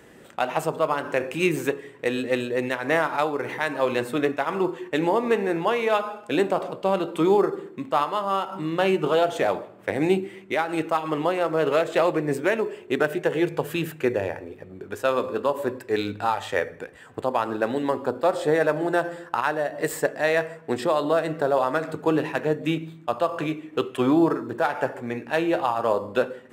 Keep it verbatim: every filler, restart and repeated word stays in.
على حسب طبعا تركيز النعناع او الريحان او اليانسون اللي انت عامله. المهم ان الميه اللي انت هتحطها للطيور طعمها ما يتغيرش قوي، فاهمني؟ يعني طعم الميه ما يتغيرش قوي بالنسبه له، يبقى في تغيير طفيف كده يعني بسبب اضافه الاعشاب. وطبعا الليمون ما نكترش، هي ليمونه على السقايه. وان شاء الله انت لو عملت كل الحاجات دي هتقي الطيور بتاعتك من اي اعراض.